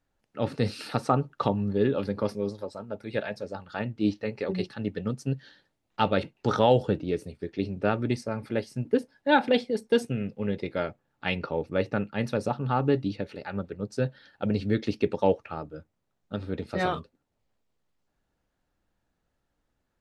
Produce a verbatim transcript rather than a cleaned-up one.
auf den Versand kommen will, auf den kostenlosen Versand, da tue ich halt ein, zwei Sachen rein, die ich denke, okay, ich kann die benutzen, aber ich brauche die jetzt nicht wirklich. Und da würde ich sagen, vielleicht sind das, ja, vielleicht ist das ein unnötiger Einkauf, weil ich dann ein, zwei Sachen habe, die ich halt vielleicht einmal benutze, aber nicht wirklich gebraucht habe. Einfach für den Ja. Versand.